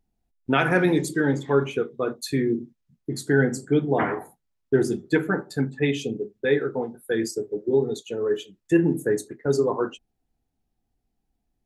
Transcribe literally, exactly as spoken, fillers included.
not having experienced hardship, but to experience good life, there's a different temptation that they are going to face that the wilderness generation didn't face because of the hardship.